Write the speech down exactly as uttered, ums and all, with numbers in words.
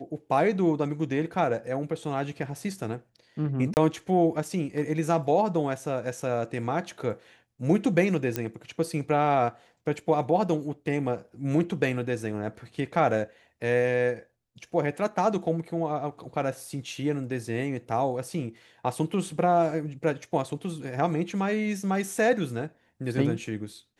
o pai do, do amigo dele, cara, é um personagem que é racista, né? Uhum. Então, tipo, assim, e- eles abordam essa, essa temática muito bem no desenho, porque, tipo assim, pra, pra, tipo, abordam o tema muito bem no desenho, né? Porque, cara, é, tipo, é retratado como que um, a- o cara se sentia no desenho e tal, assim, assuntos pra, pra tipo, assuntos realmente mais, mais sérios, né? Em desenhos Sim. antigos.